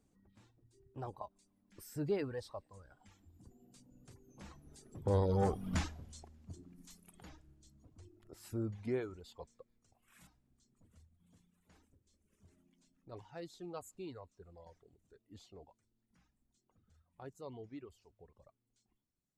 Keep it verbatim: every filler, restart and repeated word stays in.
なんか、すげえ嬉しかったのよ。うん。すっげえ嬉しかった。なんか配信が好きになってるなと思って、石野が。あいつは伸びるっしょ、これから。